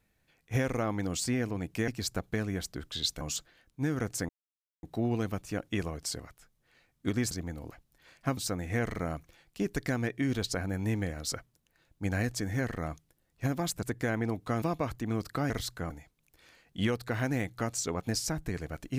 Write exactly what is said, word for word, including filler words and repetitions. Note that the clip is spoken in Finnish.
Herra on minun sieluni kaikista peljästyksistä, nöyrät sen kuulevat ja iloitsevat. Ylisi minulle. Hävssäni Herraa, kiittäkäämme yhdessä hänen nimeänsä. Minä etsin Herraa, ja hän vastatekää minunkaan, vapahti minut kairskaani. Jotka häneen katsovat, ne säteilevät